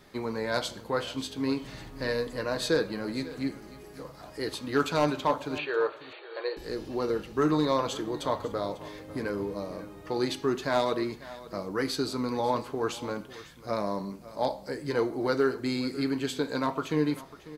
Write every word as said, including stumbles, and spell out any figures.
When they asked the questions to me, and, and I said, you know, you, you, it's your time to talk to the sheriff, and it, it, whether it's brutally honesty, we'll talk about, you know, uh, police brutality, uh, racism in law enforcement, um, all, you know, whether it be even just an, an opportunity.